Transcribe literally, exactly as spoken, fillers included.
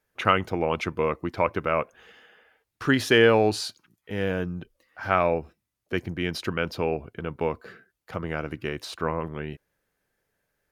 trying to launch a book. We talked about pre-sales and how they can be instrumental in a book coming out of the gate strongly.